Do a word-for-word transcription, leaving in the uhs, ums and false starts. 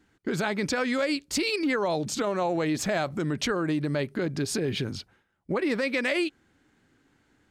Because I can tell you eighteen-year-olds don't always have the maturity to make good decisions. What do you think an eight